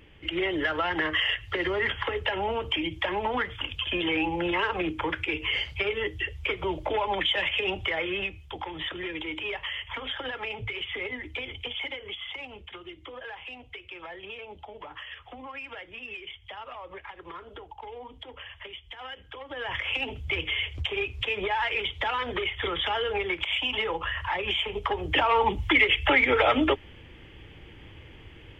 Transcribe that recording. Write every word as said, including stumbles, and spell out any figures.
en La Habana, pero él fue tan útil, tan útil en Miami, porque él educó a mucha gente ahí con su librería. No solamente eso, él, él, ese era el centro de toda la gente que valía en Cuba. Uno iba allí, estaba Armando Couto, estaba toda la gente que, que ya estaban destrozados en el exilio, ahí se encontraban. Mire, estoy llorando.